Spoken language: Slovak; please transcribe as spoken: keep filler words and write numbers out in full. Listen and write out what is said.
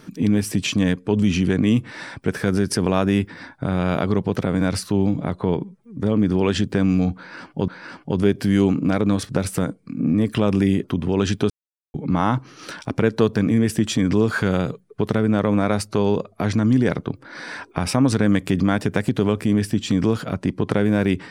investične podvyživení. Predchádzajúce vlády agropotravinárstvu ako veľmi dôležitému odvetviu národného hospodárstva nekladli tú dôležitosť, má, a preto ten investičný dlh potravinárov narastol až na miliardu. A samozrejme, keď máte takýto veľký investičný dlh a tí potravinári